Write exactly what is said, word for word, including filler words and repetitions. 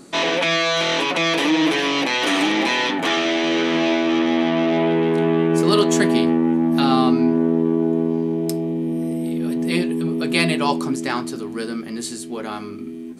It's a little tricky. Um, it, again, it all comes down to the rhythm, and this is what I'm